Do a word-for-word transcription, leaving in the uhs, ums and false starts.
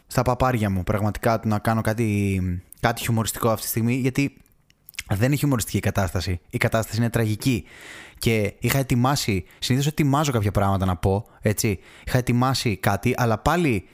στα παπάρια μου πραγματικά να κάνω κάτι, κάτι χιουμοριστικό αυτή τη στιγμή, γιατί δεν είναι χιουμοριστική η κατάσταση. Η κατάσταση είναι τραγική. Και είχα ετοιμάσει, συνήθως ετοιμάζω κάποια πράγματα να πω, έτσι. Είχα ετοιμάσει κάτι, αλλά πάλι